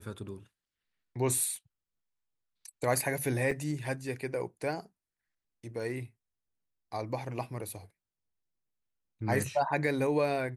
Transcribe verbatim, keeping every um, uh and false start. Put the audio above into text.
فاتوا دول. بص، انت عايز حاجه في الهادي هاديه كده وبتاع، يبقى ايه؟ على البحر الاحمر يا صاحبي. عايز بقى ماشي. حاجه اللي هو